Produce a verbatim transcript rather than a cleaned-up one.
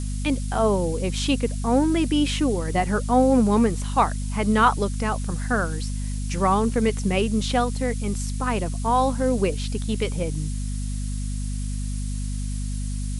And oh, if she could only be sure that her own woman's heart had not looked out from hers, drawn from its maiden shelter in spite of all her wish to keep it hidden.